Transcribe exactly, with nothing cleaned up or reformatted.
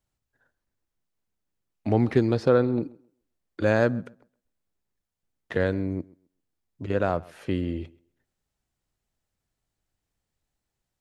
ممكن مثلا لاعب كان بيلعب في